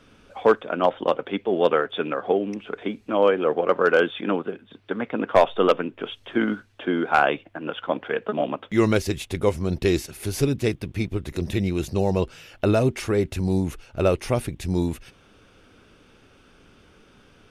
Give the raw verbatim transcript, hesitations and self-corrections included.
hurt an awful lot of people, whether it's in their homes with heat and oil or whatever it is. You know, they're making the cost of living just too, too high in this country at the moment. Your message to government is facilitate the people to continue as normal, allow trade to move, allow traffic to move.